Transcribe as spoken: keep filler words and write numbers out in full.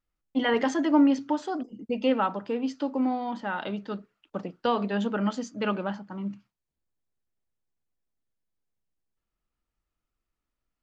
Y la de Cásate con mi esposo, ¿de qué va? Porque he visto como, o sea, he visto por TikTok y todo eso, pero no sé de lo que va exactamente.